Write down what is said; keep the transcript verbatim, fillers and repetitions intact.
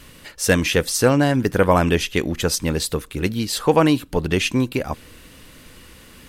Sem se v silném vytrvalém dešti účastnili stovky lidí schovaných pod deštníky a